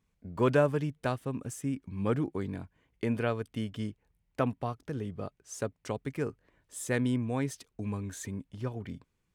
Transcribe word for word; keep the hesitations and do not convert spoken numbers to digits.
ꯒꯣꯗꯥꯕꯔꯤ ꯇꯥꯐꯝ ꯑꯁꯤ ꯃꯔꯨꯑꯣꯏꯅ ꯏꯟꯗ꯭ꯔꯥꯋꯇꯤꯒꯤ ꯇꯝꯄꯥꯛꯇ ꯂꯩꯕ ꯁꯕꯇ꯭ꯔꯣꯄꯤꯀꯦꯜ ꯁꯦꯃꯤ ꯃꯣꯏꯁꯠ ꯎꯃꯪꯁꯤꯡ ꯌꯥꯎꯔꯤ꯫